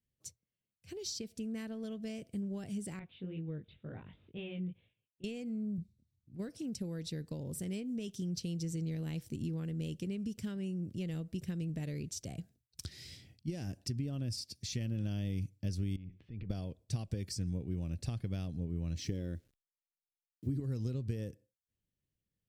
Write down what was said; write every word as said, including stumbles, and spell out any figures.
kind of shifting that a little bit and what has actually worked for us in, in working towards your goals and in making changes in your life that you want to make and in becoming, you know, becoming better each day. Yeah. To be honest, Shannon and I, as we think about topics and what we want to talk about and what we want to share, we were a little bit